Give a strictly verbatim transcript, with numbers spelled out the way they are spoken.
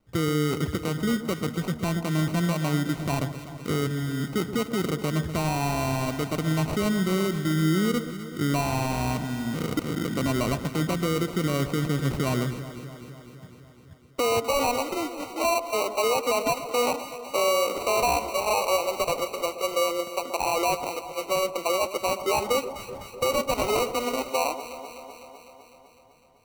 Eh, es triste porque se están comenzando a movilizar. Eh, ¿qué, ¿Qué ocurre con esta determinación de dividir la, eh, bueno, la, la Facultad de Derecho y la de Ciencias Sociales? Eh, bueno, en un principio eh, podría aclarar que eh, era obviamente la presentación de Santa Paula con los profesores en palabras que estaban estudiantes, pero como yo se me gusta